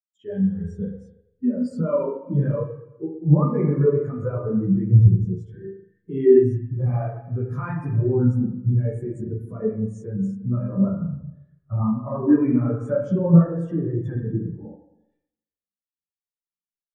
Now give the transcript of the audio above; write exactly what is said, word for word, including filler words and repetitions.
January sixth. Yeah, so, you know, one thing that really comes out when you dig into this history is that the kinds of wars that the United States has been fighting since nine eleven um, are really not exceptional in our history. They tend to be the rule.